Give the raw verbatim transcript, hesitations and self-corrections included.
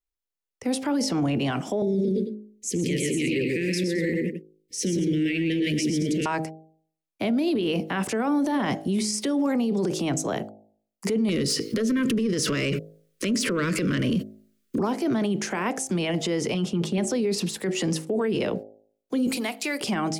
There was probably some waiting on hold, some guessing at your password, some mind-numbing small talk, and maybe, after all of that, you still weren't able to cancel it. Good news, it doesn't have to be this way. Thanks to Rocket Money. Rocket Money tracks, manages, and can cancel your subscriptions for you. When you connect your accounts,